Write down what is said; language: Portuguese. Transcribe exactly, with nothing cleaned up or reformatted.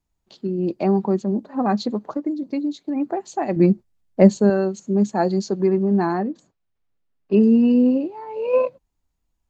que é uma coisa muito relativa, porque tem, tem gente que nem percebe essas mensagens subliminares. E